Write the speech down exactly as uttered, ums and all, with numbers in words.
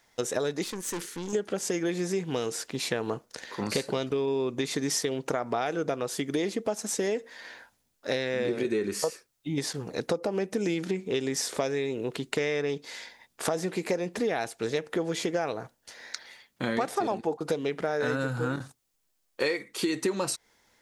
ela deixa de ser filha para ser igrejas irmãs, que chama. Com que certeza. É quando deixa de ser um trabalho da nossa igreja e passa a ser... É, livre deles. Isso, é totalmente livre. Eles fazem o que querem, fazem o que querem entre aspas, é porque eu vou chegar lá. É, Pode falar um pouco também para... Uh-huh. É que tem umas